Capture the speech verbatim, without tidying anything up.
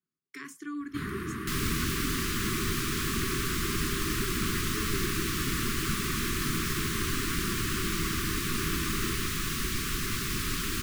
Castro Urdiales.